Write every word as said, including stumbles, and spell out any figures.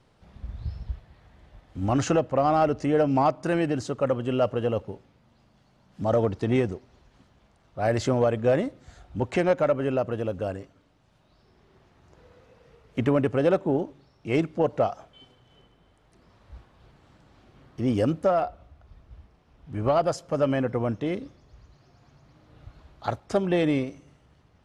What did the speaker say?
మనుషుల ప్రాణాలు తీయడం మాత్రమే తెలుసు కడప జిల్లా ప్రజలకు, మరొకటి తెలియదు. రాయలసీమ వారికి కానీ ముఖ్యంగా కడప జిల్లా ప్రజలకు కానీ. ఇటువంటి ప్రజలకు ఎయిర్పోర్టా? ఇది ఎంత వివాదాస్పదమైనటువంటి అర్థం లేని